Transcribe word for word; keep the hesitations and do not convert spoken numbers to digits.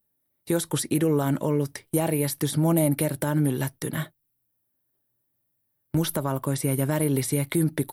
Joskus idulla on ollut järjestys moneen kertaan myllättynä. Mustavalkoisia ja värillisiä kymppikuja